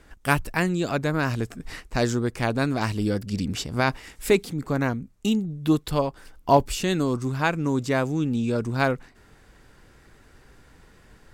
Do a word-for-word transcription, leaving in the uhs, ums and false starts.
قطعاً یه آدم اهل تجربه کردن و اهل یادگیری میشه و فکر میکنم این دوتا آپشن رو رو هر نوجوانی یا رو هر